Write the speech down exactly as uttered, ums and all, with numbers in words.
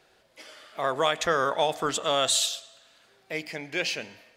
our writer offers us a condition